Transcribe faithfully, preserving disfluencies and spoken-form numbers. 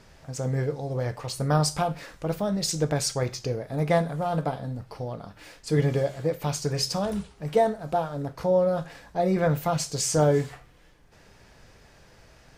as I move it all the way across the mouse pad, but I find this is the best way to do it. And again, around about in the corner. So we're going to do it a bit faster this time. Again, about in the corner, and even faster so